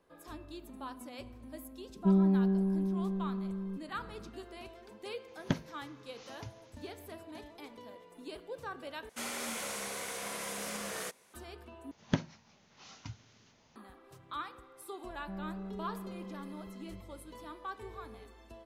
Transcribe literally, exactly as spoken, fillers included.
Ցանկից բացեք հսկիչ վահանակը, control panel, նրա մեջ գտեք date and time կետը և սեղմեք enter, երկու տարբերակ այն սովորական բազմեջանոց երկխոսության պատուհան է։